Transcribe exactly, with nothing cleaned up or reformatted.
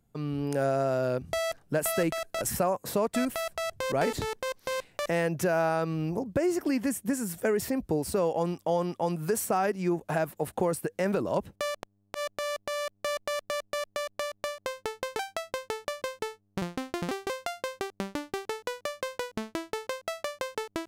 um, uh, let's take a saw sawtooth, right? And um, well, basically this this is very simple. So on on on this side you have, of course, the envelope.